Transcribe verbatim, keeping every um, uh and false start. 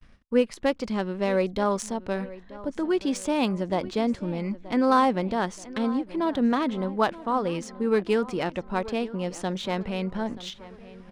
We expected to have a very dull supper, but the witty sayings of that gentleman enlivened us, and you cannot imagine of what follies we were guilty after partaking of some champagne punch.